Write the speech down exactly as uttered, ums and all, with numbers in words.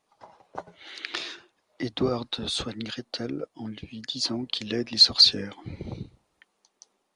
Edward soigne Gretel en lui disant qu'il aide les sorcières.